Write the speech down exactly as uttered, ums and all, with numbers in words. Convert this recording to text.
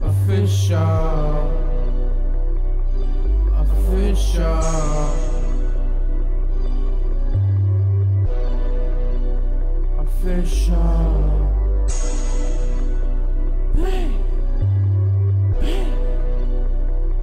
Official, official, official.